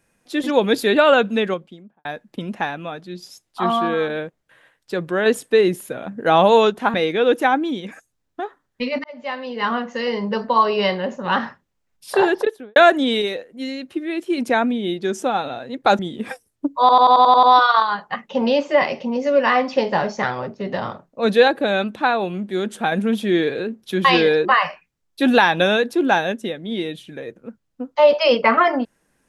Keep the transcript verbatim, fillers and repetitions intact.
就是我们学校的那种平台平台嘛，就是就哦，是叫 Brightspace，然后它每个都加密。一个在加密，然后所有人都抱怨了，是吧？是，就主要你你 P P T 加密就算了，你把密，哦，那肯定是肯定是为了安全着想，我觉得。我觉得可能怕我们比如传出去，就哎，是卖，就懒得就懒得解密之类的。哎，对，然后你